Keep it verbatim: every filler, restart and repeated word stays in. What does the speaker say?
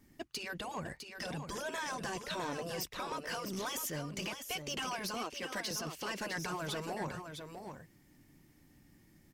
to your door. Go to Blue Nile dot com and use promo code LISTEN to get fifty dollars off your purchase of five hundred dollars or more.